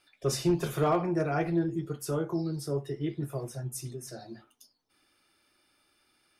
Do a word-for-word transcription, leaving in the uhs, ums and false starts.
Das Hinterfragen der eigenen Überzeugungen sollte ebenfalls ein Ziel sein.